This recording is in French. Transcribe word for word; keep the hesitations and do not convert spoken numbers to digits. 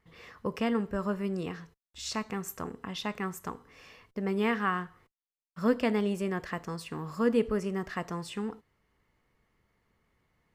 auquel on peut revenir chaque instant, à chaque instant, de manière à recanaliser notre attention, redéposer notre attention